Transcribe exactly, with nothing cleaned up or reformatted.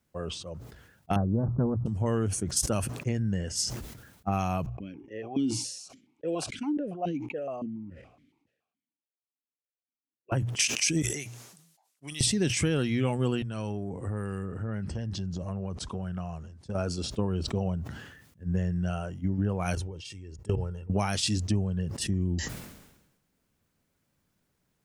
So uh yes, there was some horrific stuff in this, uh but it was it was kind of like um like tr- it, when you see the trailer, you don't really know her her intentions on what's going on until as the story is going, and then uh you realize what she is doing and why she's doing it to